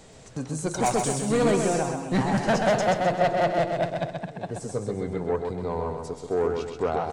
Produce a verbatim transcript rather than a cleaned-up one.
This is a costume. really good on that. This is something we've been working on. It's a forged brass.